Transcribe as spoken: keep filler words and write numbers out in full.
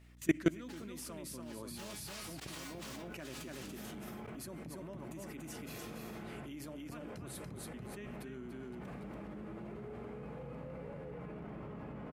c'est que nos connaissances en neurosciences sont purement qualitatives. Ils sont purement descriptifs. Et ils ont pas de possibilité de